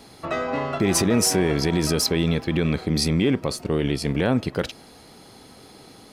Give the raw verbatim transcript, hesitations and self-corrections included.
Переселенцы взялись за освоение отведенных им земель, построили землянки, корчи.